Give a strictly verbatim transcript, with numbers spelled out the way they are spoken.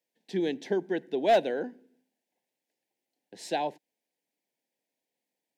to interpret the weather, a south